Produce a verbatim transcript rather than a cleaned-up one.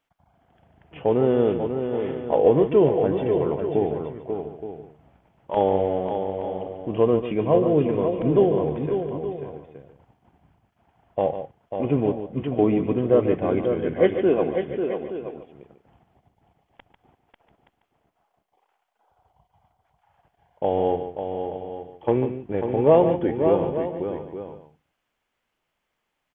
저는 저는 아, 어느 쪽은 관심이 별로 없고 어 저는 지금 하고 있는 건 운동을 하고 있어요. 어 요즘 뭐 요즘 거의 모든 사람들이 다 하기 때문에 헬스 하고 있습니다. 어, 어, 건, 네, 건강한 것도 있고요. 있고요.